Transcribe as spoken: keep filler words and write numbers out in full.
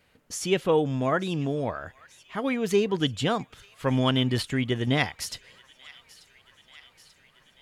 C F O Marty Moore how he was able to jump from one industry to the next.